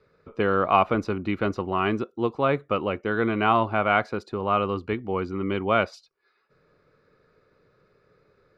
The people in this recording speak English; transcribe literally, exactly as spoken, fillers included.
their offensive defensive lines look like, but like they're going to now have access to a lot of those big boys in the Midwest.